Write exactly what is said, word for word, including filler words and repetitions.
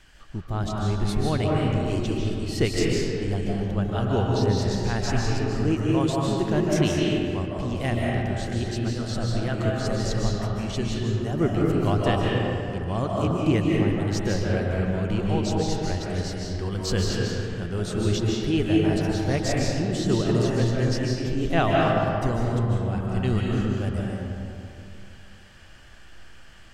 who passed away this morning at the age of eighty-six. The young Tuan Mago says his passing was a great loss to the country, while P M Dato Sri Ismail Sabri Yaakob said his contributions will never be forgotten. Meanwhile, Indian Prime Minister Narendra Modi also expressed his condolences. Now, those who wish to pay their last respects can do so at his residence in K L until tomorrow afternoon, when